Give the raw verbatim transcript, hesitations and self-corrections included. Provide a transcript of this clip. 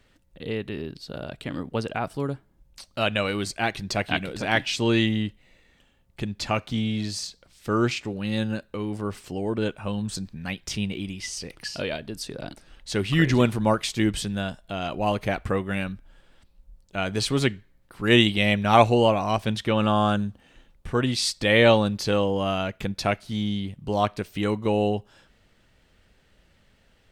It is, uh, I can't remember, was it at Florida? Uh, no, it was at Kentucky. At no, Kentucky. It was actually Kentucky's first win over Florida at home since nineteen eighty-six. Oh, yeah, I did see that. So huge Crazy. win for Mark Stoops in the uh, Wildcat program. Uh, this was a gritty game. Not a whole lot of offense going on. Pretty stale until uh, Kentucky blocked a field goal